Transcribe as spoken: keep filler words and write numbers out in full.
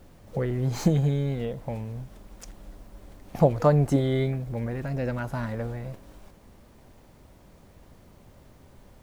โอ้ยพี่ผมผมโทษจริงผมไม่ได้ตั้งใจจะมาสายเลย